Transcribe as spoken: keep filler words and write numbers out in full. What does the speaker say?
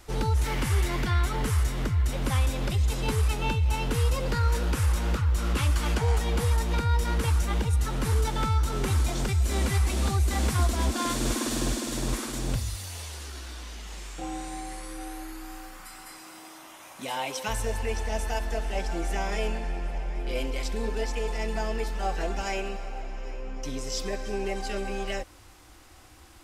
Großer grüner Baum, mit seinem Lichterchen erhält er jeden Raum. Ein paar Kugeln hier und da, Lametta ist auch wunderbar und mit der Spitze wird ein großer Zauber wahr. Ja, ich fass es nicht, das darf doch recht nicht sein. In der Stube steht ein Baum, ich brauch ein Bein. Dieses Schmücken nimmt schon wieder